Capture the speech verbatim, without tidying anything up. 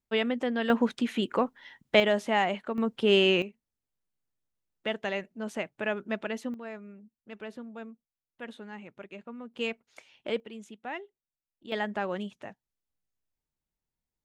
Obviamente no lo justifico, pero o sea, es como que Bertale, no sé, pero me parece un buen, me parece un buen personaje, porque es como que el principal y el antagonista.